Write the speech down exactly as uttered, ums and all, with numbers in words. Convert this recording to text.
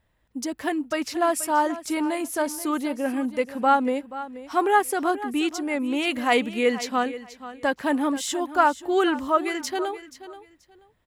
जखन पछिला साल चेन्नईसँ सूर्यग्रहण देखबामे हमरा सभक बीचमे मेघ आबि गेल छल तखन हम शोकाकुल भऽ गेल छलहुँ।